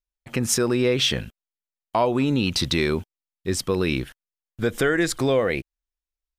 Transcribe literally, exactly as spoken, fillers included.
reconciliation. All we need to do is believe. The third is glory.